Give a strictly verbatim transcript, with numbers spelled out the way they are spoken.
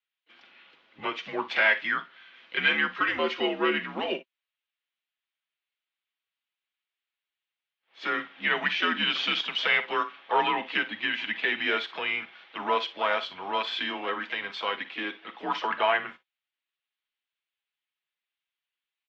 much more tackier, and then you're pretty much all ready to roll. So, you know, we showed you the system sampler, our little kit that gives you the K B S clean, the rust blast, and the rust seal, everything inside the kit. Of course, our diamond